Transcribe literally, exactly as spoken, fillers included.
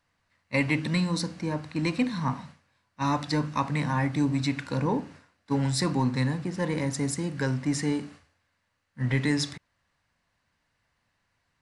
Edit नहीं हो सकती आपकी। लेकिन हाँ, आप जब अपने आरटीओ विजिट करो तो उनसे बोल देना कि सर ऐसे ऐसे गलती से डिटेल्स